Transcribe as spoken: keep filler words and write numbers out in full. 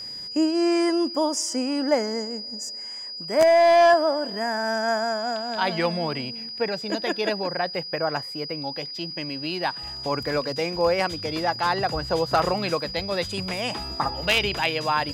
imposibles de borrar. Ay, yo morí. Pero si no te quieres borrar, te espero a las siete en O Que Chisme, mi vida. Porque lo que tengo es a mi querida Carla con ese bozarrón y lo que tengo de chisme es para comer y para llevar.